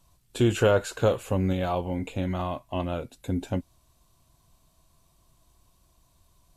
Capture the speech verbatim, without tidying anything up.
Two tracks cut from the album came out on a contemporary